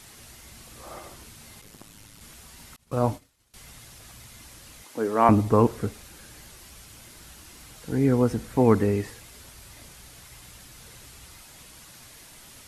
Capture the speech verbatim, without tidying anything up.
Well, we were on the boat for three or was it four days?